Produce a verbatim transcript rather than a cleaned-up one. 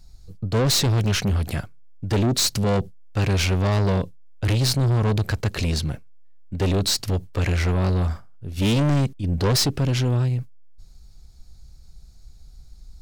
до сьогоднішнього дня, де людство переживало різного роду катаклізми, де людство переживало війни і досі переживає,